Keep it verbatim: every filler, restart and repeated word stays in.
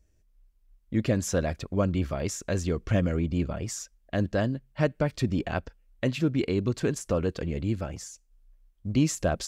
You can select one device as your primary device and then head back to the app and you'll be able to install it on your device. These steps